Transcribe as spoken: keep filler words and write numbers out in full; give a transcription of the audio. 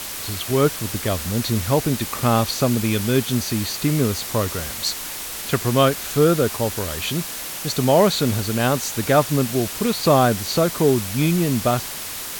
has worked with the government in helping to craft some of the emergency stimulus programs. To promote further cooperation, Mr Morrison has announced the government will put aside the so-called union bus